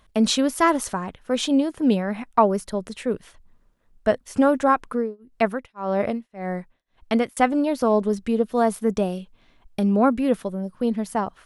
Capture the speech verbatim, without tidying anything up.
and she was satisfied, for she knew the mirror always told the truth. But Snowdrop grew ever taller and fairer, and at seven years old was beautiful as the day, and more beautiful than the queen herself.